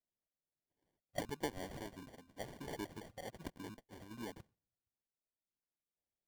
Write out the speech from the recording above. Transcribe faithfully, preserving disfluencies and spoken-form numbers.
Alle Bereiche sind vom Waffenschutzes weitestgehend isoliert.